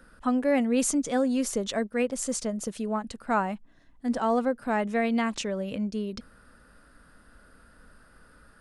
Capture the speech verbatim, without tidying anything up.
Hunger and recent ill usage are great assistants if you want to cry, and Oliver cried very naturally indeed.